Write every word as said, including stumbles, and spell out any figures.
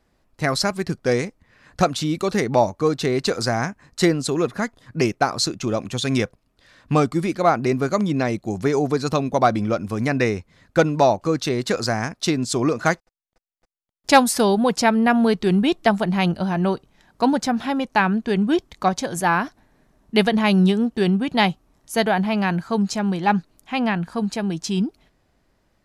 theo sát với thực tế, thậm chí có thể bỏ cơ chế trợ giá trên số lượt khách để tạo sự chủ động cho doanh nghiệp. Mời quý vị các bạn đến với góc nhìn này của vê o vê Giao thông qua bài bình luận với nhan đề cần bỏ cơ chế trợ giá trên số lượng khách. Trong số một trăm năm mươi tuyến buýt đang vận hành ở Hà Nội, có một trăm hai mươi tám tuyến buýt có trợ giá. Để vận hành những tuyến buýt này, giai đoạn hai nghìn không trăm mười lăm đến hai nghìn không trăm mười chín,